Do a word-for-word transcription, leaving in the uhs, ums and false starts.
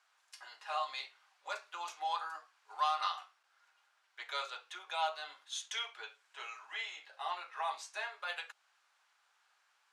and tell me what those motors run on. Because they're too goddamn stupid to read on a drum stand by the